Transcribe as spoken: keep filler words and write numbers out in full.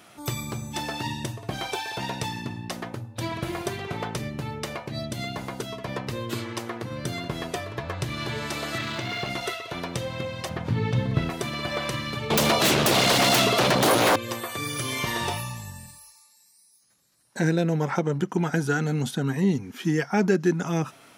أهلا ومرحبا بكم أعزائنا المستمعين في عدد آخر